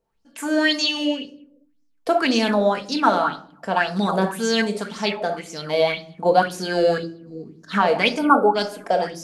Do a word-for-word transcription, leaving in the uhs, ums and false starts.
普通に、特にあの、今からもう夏にちょっと入ったんですよね。ごがつ、はい、大体まあごがつから